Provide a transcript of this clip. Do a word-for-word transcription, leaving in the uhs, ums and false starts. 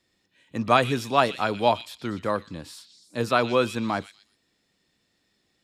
And by his light I walked through darkness, as I was in my